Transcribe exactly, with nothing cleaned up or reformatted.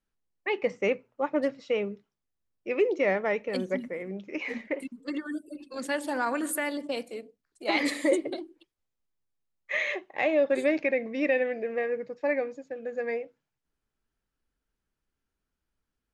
معي كساب واحمد الفيشاوي. يا بنتي عيب عليكي، انا انت مذاكره يا بنتي. انت بتقولي وانا مسلسل معمول السنة اللي فاتت يعني. ايوه خدي بالك انا كبيره، انا من أنا كنت بتفرج على المسلسل ده زمان.